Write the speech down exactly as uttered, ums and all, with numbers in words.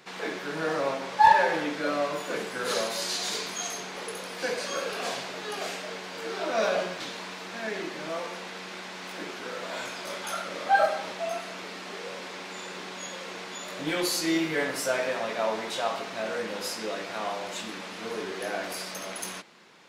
Good girl. There you go. Good girl. Good girl. Good. There you go. Good girl. And you'll see here in a second, like I'll reach out to pet her and you'll see like how she really reacts.